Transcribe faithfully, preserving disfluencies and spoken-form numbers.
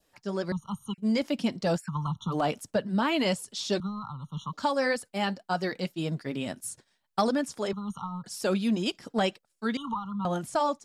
delivers a significant dose of electrolytes, but minus sugar, artificial colors, and other iffy ingredients. Element's flavors are so unique, like fruity watermelon salt,